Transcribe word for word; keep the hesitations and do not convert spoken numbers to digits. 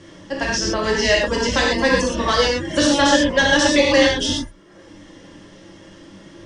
Także to będzie, to będzie fajne, fajne zgrupowanie. Zresztą nasze, nasze piękne